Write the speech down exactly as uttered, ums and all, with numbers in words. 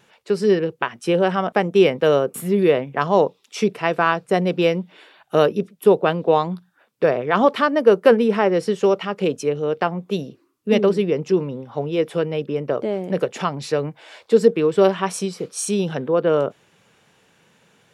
就是把结合他们饭店的资源，然后去开发在那边呃一做观光。对，然后他那个更厉害的是说，他可以结合当地。因为都是原住民、嗯、红叶村那边的那个创生，就是比如说他吸吸引很多的